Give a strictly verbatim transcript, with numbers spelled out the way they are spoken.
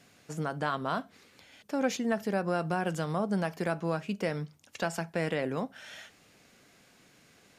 Zna dama. To roślina, która była bardzo modna, która była hitem w czasach P R L u.